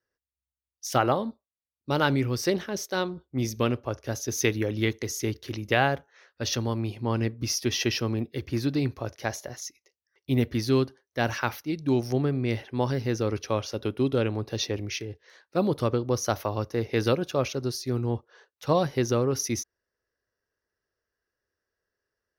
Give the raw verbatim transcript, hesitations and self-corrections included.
سلام، من امیرحسین هستم، میزبان پادکست سریالی قصه کلیدر و شما میهمان بیست و ششمین اپیزود این پادکست هستید. این اپیزود در هفته دوم مهر ماه هزار و چهارصد و دو داره منتشر میشه و مطابق با صفحات هزار و چهارصد و سی و نه تا هزار و سیصد